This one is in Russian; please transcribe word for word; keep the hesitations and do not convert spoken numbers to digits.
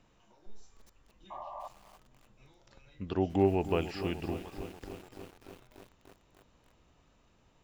другого большой друг